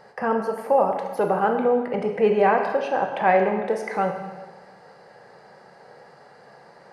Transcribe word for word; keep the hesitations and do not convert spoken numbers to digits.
kam sofort zur Behandlung in die pädiatrische Abteilung des Krankenhauses.